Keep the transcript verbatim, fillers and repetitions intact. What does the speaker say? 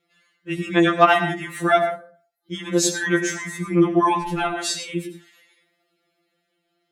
that he may abide with you forever, even the Spirit of truth whom the world cannot receive,